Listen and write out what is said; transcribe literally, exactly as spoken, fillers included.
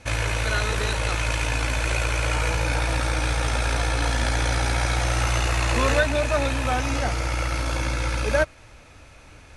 ਹੋਰ ਬਾਈ ਹੋਰ ਤਾਂ ਹੋ ਜੂਗਾ ਨਹੀਂ ਆ ਇਹਦਾ